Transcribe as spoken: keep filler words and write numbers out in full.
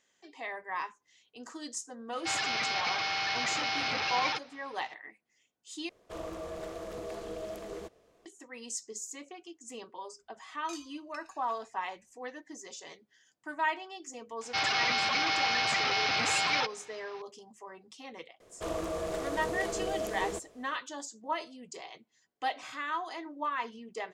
paragraph includes the most detail and should be the bulk of your letter. Here are three specific examples of how you were qualified for the position, providing examples of times you demonstrated the skills they are looking for in candidates. Remember to address not just what you did, but how and why you demonstrated.